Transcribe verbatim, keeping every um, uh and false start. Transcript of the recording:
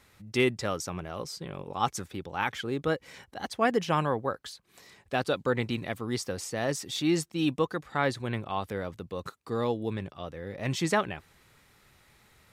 did tell someone else, you know, lots of people actually, but that's why the genre works. That's what Bernardine Evaristo says. She's the Booker Prize winning author of the book Girl, Woman, Other, and she's out now.